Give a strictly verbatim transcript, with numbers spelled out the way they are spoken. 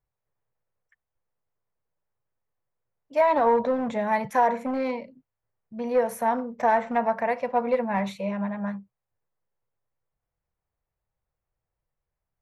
Yani olduğunca hani tarifini biliyorsam tarifine bakarak yapabilirim her şeyi hemen hemen.